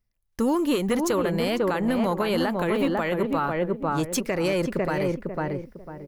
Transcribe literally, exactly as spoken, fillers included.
தூங்கி எந்திரிச்ச உடனே கண்ணு முகம் எல்லாம் கழுவி பழகுப்பா. எச்சிக்கரையா இருக்கு பாரு.